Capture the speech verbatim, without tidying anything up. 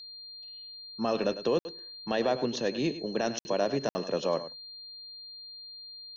Malgrat tot, mai va aconseguir un gran superàvit en el tresor.